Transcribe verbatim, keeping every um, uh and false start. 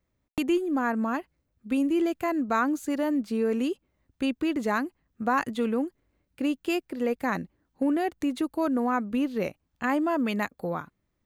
ᱠᱤᱫᱤᱧ ᱢᱟᱨᱢᱟᱨ, ᱵᱤᱸᱫᱤ ᱞᱮᱠᱟᱱ ᱵᱟᱝ ᱥᱤᱨᱟᱹᱱ ᱡᱤᱭᱟᱹᱞᱤ, ᱯᱤᱯᱤᱲᱡᱟᱝ, ᱵᱟᱜᱡᱩᱞᱩᱝ, ᱠᱨᱤᱠᱮᱠ ᱞᱮᱠᱟᱱ ᱦᱩᱱᱟᱹᱨ ᱛᱤᱡᱩ ᱠᱚ ᱱᱚᱣᱟ ᱵᱤᱨ ᱨᱮ ᱟᱭᱢᱟ ᱢᱮᱱᱟᱜ ᱠᱚᱣᱟ ᱾